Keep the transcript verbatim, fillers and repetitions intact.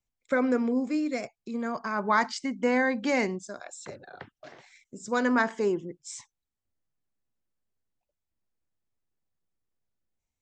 from the movie that, you know, I watched it there again. So I said, oh, it's one of my favorites.